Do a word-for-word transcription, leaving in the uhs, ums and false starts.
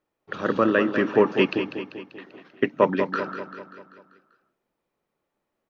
Herbalife before taking it public.